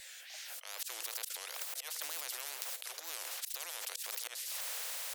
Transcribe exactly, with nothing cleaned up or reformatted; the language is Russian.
все вот эта история. Если мы возьмем другую сторону, то есть вот есть